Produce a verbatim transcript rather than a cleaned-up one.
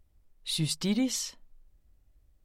cystitis